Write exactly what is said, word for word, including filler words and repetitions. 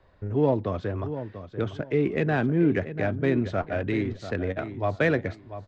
huoltoasema, jossa ei enää myydäkään bensaa ja dieseliä, vaan pelkästään